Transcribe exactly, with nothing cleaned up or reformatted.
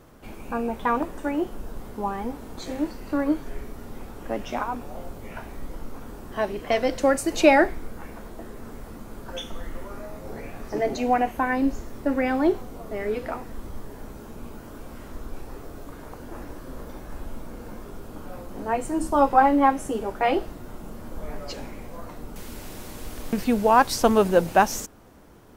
On the count of three. One, two, three. Good job. Have you pivot towards the chair. And then do you want to find the railing? There you go. Nice and slow. Go ahead and have a seat, okay? If you watch some of the best